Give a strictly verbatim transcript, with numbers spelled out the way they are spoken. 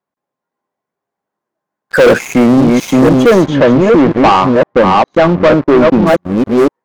可循行政程序法相关规定。